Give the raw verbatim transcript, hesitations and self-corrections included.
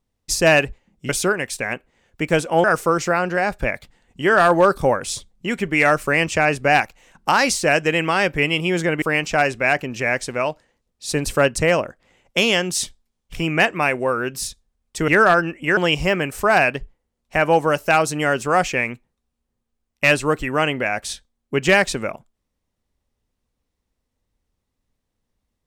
said, to a certain extent, because only our first round draft pick. You're our workhorse. You could be our franchise back. I said that, in my opinion, he was going to be franchise back in Jacksonville since Fred Taylor. And he met my words to, you're, our, you're only him and Fred have over one thousand yards rushing as rookie running backs with Jacksonville.